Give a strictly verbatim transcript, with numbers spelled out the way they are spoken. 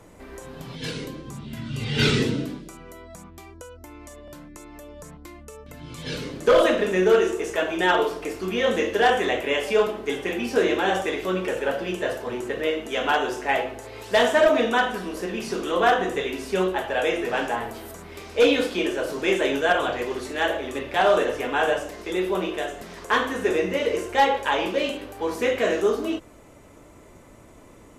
Dos emprendedores escandinavos que estuvieron detrás de la creación del servicio de llamadas telefónicas gratuitas por internet llamado Skype, lanzaron el martes un servicio global de televisión a través de banda ancha. Ellos, quienes a su vez ayudaron a revolucionar el mercado de las llamadas telefónicas antes de vender Skype a eBay por cerca de dos mil